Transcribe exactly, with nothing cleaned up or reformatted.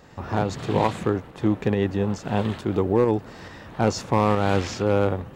has to offer to Canadians and to the world as far as uh,